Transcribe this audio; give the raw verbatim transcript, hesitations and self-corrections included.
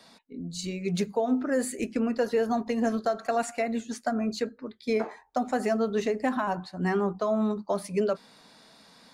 de, de compras e que muitas vezes não tem o resultado que elas querem justamente porque estão fazendo do jeito errado, né? Não estão conseguindo